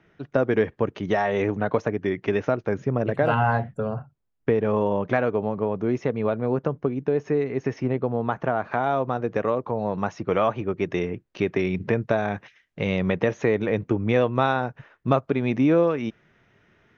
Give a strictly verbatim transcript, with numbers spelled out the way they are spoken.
salta, pero es porque ya es una cosa que te, que te salta encima de la cara. Exacto. Pero claro, como, como tú dices, a mí igual me gusta un poquito ese, ese cine como más trabajado, más de terror, como más psicológico, que te, que te intenta eh, meterse en, en tus miedos más, más primitivos